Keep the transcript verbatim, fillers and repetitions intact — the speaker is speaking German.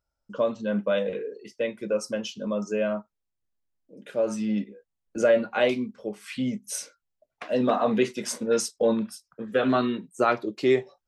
Kontinent, weil ich denke, dass Menschen immer sehr quasi seinen eigenen Profit immer am wichtigsten ist. Und wenn man sagt, okay,